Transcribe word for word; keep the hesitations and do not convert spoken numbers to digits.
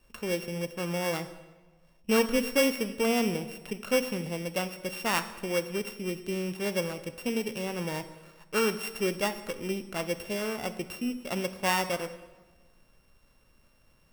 collision with remorse. No persuasive blandness could cushion him against the shock towards which he was being driven like a timid animal, urged to a desperate leap by the terror of the teeth and the claw that are